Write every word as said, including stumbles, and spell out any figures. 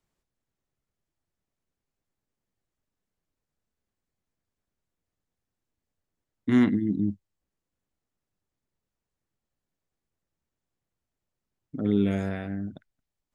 امم امم ال-